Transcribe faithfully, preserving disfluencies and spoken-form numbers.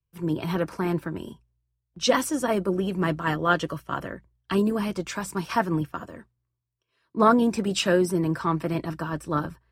me and had a plan for me. Just as I believed my biological father, I knew I had to trust my heavenly Father. Longing to be chosen and confident of God's love,